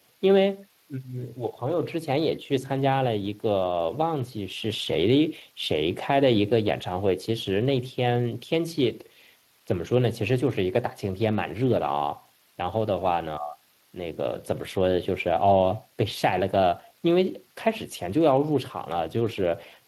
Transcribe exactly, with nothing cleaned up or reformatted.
因为嗯，我朋友之前也去参加了一个忘记是谁谁开的一个演唱会，其实那天天气怎么说呢？其实就是一个大晴天，蛮热的啊。然后的话呢，那个怎么说呢？就是哦，被晒了个，因为开始前就要入场了，就是